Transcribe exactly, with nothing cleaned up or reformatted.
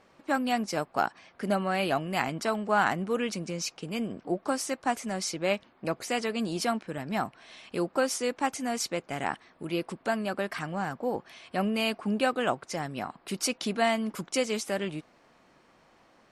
평양 지역과 그 너머의 영내 안정과 안보를 증진시키는 오커스 파트너십의 역사적인 이정표라며 이 오커스 파트너십에 따라 우리의 국방력을 강화하고 영내의 공격을 억제하며 규칙 기반 국제 질서를 유